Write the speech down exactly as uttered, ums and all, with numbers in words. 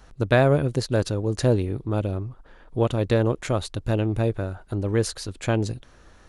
The bearer of this letter will tell you, madame, what I dare not trust to pen and paper, and the risks of transit.